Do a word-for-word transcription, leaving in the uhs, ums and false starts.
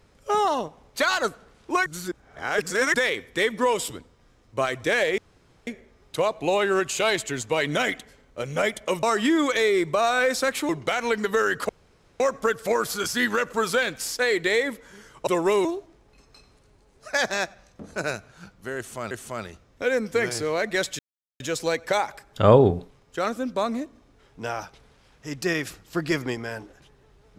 Oh, Jonathan, look, that's Dave, Dave Grossman. By day, top lawyer at Shysters. By night, a knight of... Are you a bisexual battling the very co corporate forces he represents? Hey, Dave, the road. Very funny, very funny. I didn't think right. so. I guess you just like cock. Oh. Jonathan, bong hit? Nah. Hey, Dave, forgive me, man.